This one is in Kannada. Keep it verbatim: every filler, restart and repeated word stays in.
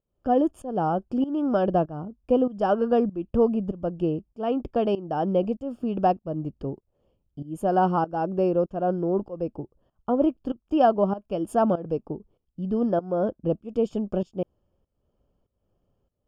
ಕಳೆದ್ ಸಲ ಕ್ಲೀನಿಂಗ್ ಮಾಡ್ದಾಗ ಕೆಲವು ಜಾಗಗಳ್ ಬಿಟ್ಹೋಗಿದ್ರ ಬಗ್ಗೆ ಕ್ಲೈಂಟ್ ಕಡೆಯಿಂದ ನೆಗೆಟಿವ್ ಫೀಡ್‌ಬ್ಯಾಕ್ ಬಂದಿತ್ತು. ಈ ಸಲ ಹಾಗಾಗ್ದೇ ಇರೋ ಥರ ನೋಡ್ಕೋಬೇಕು, ಅವ್ರಿಗ್ ತೃಪ್ತಿ ಆಗೋ ಹಾಗ್ ಕೆಲ್ಸ ಮಾಡ್ಬೇಕು. ಇದು ನಮ್ಮ ರೆಪ್ಯುಟೇಷನ್ ಪ್ರಶ್ನೆ.